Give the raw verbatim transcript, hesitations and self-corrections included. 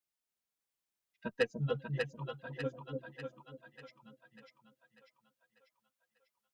Stattdessen wird stattdessen wird stattdessen wird stattdessen wird